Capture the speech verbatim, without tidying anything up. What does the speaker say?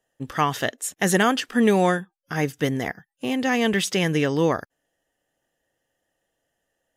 profits. As an entrepreneur, I've been there, and I understand the allure.